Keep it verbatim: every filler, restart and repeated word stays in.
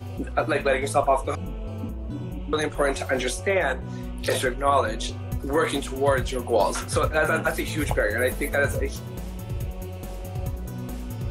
like letting yourself off the hook. Really important to understand is to acknowledge working towards your goals. So that, that, that's a huge barrier, and I think that is a